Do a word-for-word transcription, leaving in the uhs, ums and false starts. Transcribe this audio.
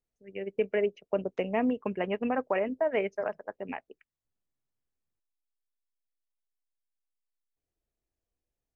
Yo siempre he dicho, cuando tenga mi cumpleaños número cuarenta, de esa va a ser la temática.